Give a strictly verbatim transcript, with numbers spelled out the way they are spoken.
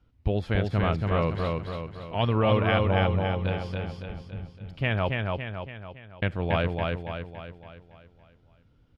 Bulls fans Bulls come fans out come out droves. droves. On the road, at home, at home. Can't help, can't help, can't help, can't help. And for life, life, life, life, life.